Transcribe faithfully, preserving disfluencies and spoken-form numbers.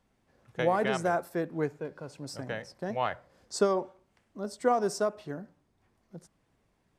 Okay, why does that fit with the customer segments? Okay. Okay. Why? So let's draw this up here. Let's